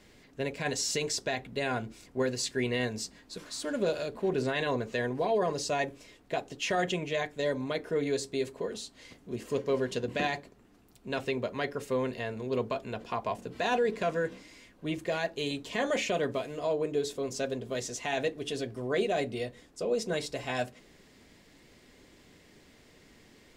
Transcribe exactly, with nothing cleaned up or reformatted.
Then it kind of sinks back down where the screen ends. So sort of a, a cool design element there. And while we're on the side, got the charging jack there, micro U S B of course. We flip over to the back, nothing but microphone and the little button to pop off the battery cover. We've got a camera shutter button. All Windows Phone seven devices have it, which is a great idea. It's always nice to have.